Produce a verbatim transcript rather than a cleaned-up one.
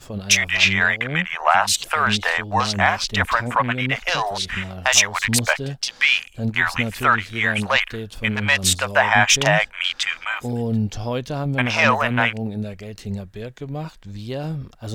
Judiciary Committee last Thursday was as different from Anita Hills as you would expect it to be, nearly thirty years later, in the midst of the hashtag MeToo movement. Und heute haben wir eine Änderung in der Geltinger Birk gemacht. Wir, also